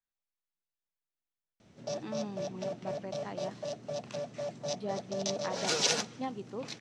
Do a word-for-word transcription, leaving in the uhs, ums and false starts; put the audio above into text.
Mhm, menyebar peta ya. Jadi ada tekniknya gitu?